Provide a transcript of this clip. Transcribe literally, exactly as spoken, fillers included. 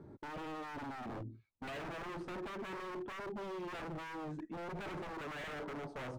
E, mas eu sempre voltei e às vezes, e interessante na época, não só as